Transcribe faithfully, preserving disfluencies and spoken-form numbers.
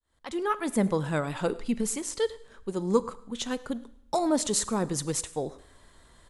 "I do not resemble her, I hope," he persisted, with a look which I could almost describe as wistful.